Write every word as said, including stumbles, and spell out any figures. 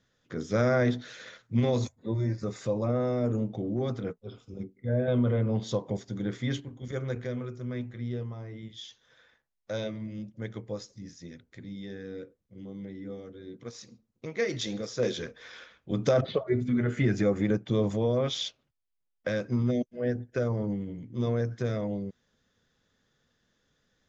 casais, nós os dois a falar um com o outro, através da câmara, não só com fotografias, porque o ver na câmara também cria mais, hum, como é que eu posso dizer? Cria uma maior, eh, proxim- engaging, ou seja, o estar só em fotografias e ouvir a tua voz, eh, não é tão, não é tão